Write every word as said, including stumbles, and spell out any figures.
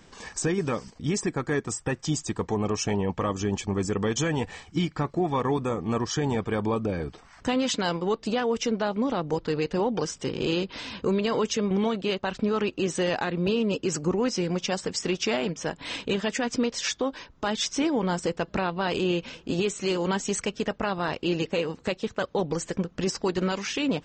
Саида, есть ли какая-то статистика по нарушениям прав женщин в Азербайджане и какого рода нарушения преобладают? Конечно, вот я очень давно работаю в этой области, и у меня очень многие партнеры из Армении, из Грузии, мы часто встречаемся. И хочу отметить, что почти у нас это права, и если у нас есть какие-то права или в каких-то областях происходят нарушения,